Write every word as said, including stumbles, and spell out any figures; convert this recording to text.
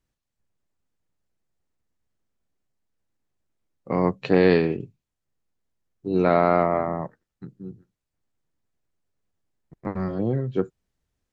Ok, la... A ver, yo